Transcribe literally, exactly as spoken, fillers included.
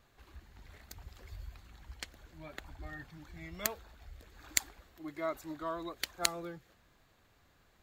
Let the barking came out. We got some garlic powder.